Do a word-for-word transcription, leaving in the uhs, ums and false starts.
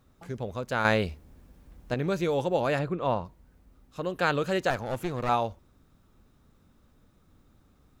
คือผมเข้าใจแต่ในเมื่อ ซี อี โอ เขาบอกว่าอยากให้คุณออกเขาต้องการลดค่าใช้จ่ายของออฟฟิศของเรา